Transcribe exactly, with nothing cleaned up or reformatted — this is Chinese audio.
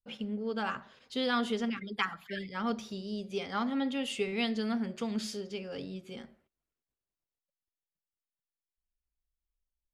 评估的啦，就是让学生两人打分，然后提意见，然后他们就学院真的很重视这个意见。